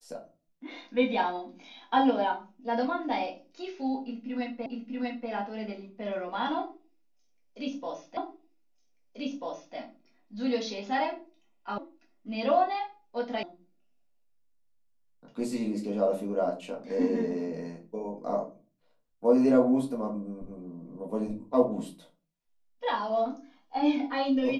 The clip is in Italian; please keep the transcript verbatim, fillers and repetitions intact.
Sa- Vediamo. Allora, la domanda è: chi fu il primo, impe- il primo imperatore dell'impero romano? Risposte. Risposte. Giulio Cesare, Nerone o Traiano? Qui si rischia già la figuraccia. E, boh, ah, voglio dire Augusto, ma mm, voglio dire Augusto. Bravo, eh, hai indovinato